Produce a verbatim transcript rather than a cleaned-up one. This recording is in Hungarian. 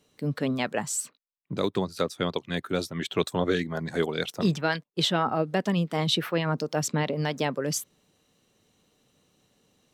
könnyebb lesz. De automatizált folyamatok nélkül ez nem is tudott volna végigmenni, ha jól értem. Így van. És a, a betanítási folyamatot azt már nagyjából össze